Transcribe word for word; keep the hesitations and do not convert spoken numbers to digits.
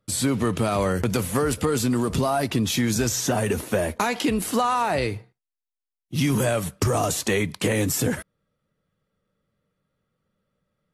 Superpower, but the first person to reply can choose a side effect. I can fly. You have prostate cancer.